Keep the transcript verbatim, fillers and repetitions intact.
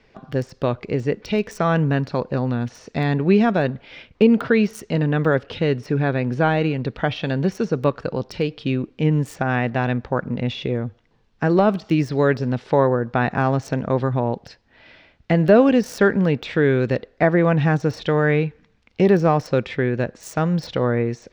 this book is it takes on mental illness, and we have an increase in a number of kids who have anxiety and depression, and this is a book that will take you inside that important issue. I loved these words in the foreword by Alison Overholt. And though it is certainly true that everyone has a story, it is also true that some stories